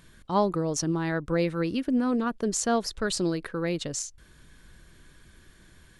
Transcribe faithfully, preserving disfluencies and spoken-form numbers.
All girls admire bravery even though not themselves personally courageous.